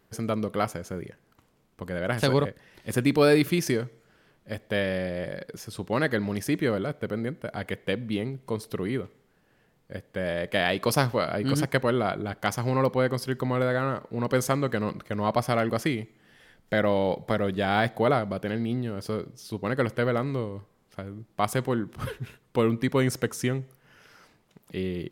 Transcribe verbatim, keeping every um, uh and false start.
dando clases ese día. Porque de veras ese, ese tipo de edificio, este, se supone que el municipio, ¿verdad?, esté pendiente a que esté bien construido. Este, que hay cosas, hay uh-huh. cosas que pues la, las casas uno lo puede construir como le da gana, uno pensando que no, que no va a pasar algo así. Pero, pero ya escuela va a tener niños, eso se supone que lo esté velando, o sea, pase por, por, por un tipo de inspección. Y,